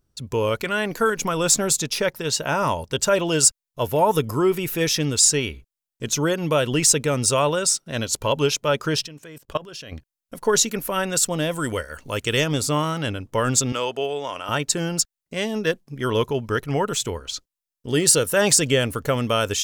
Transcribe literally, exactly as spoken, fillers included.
book, and I encourage my listeners to check this out. The title is Of All the Groovy Fish in the Sea. It's written by Lisa Gonzalez, and it's published by Christian Faith Publishing. Of course, you can find this one everywhere, like at Amazon and at Barnes and Noble, on iTunes, and at your local brick-and-mortar stores. Lisa, thanks again for coming by the show.